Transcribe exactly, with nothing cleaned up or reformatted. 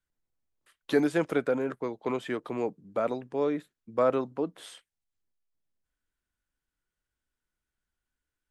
¿Quiénes se enfrentan en el juego conocido como Battle Boys, Battle Bots?